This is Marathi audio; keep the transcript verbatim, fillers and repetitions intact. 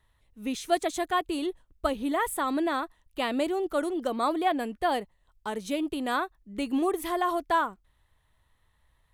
विश्वचषकातील पहिला सामना कॅमेरूनकडून गमावल्यानंतर अर्जेंटिना दिङ्गमूढ झाला होता.